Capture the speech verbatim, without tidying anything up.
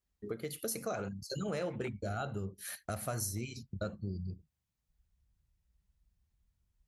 Porque, tipo assim, claro, né, você não é obrigado a fazer e estudar tudo.